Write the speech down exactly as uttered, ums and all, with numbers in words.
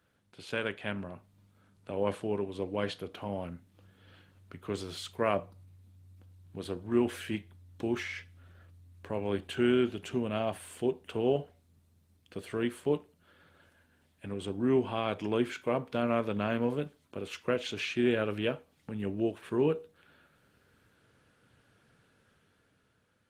to set a camera, though I thought it was a waste of time because the scrub was a real thick bush, probably two to two and a half foot tall to three foot, and it was a real hard leaf scrub. Don't know the name of it, but it scratched the shit out of you when you walk through it.